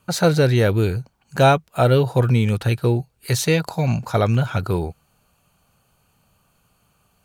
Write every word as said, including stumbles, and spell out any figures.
सार्जारिआबो गाब आरो हरनि नुथायखौ एसे खम खालामनो हागौ।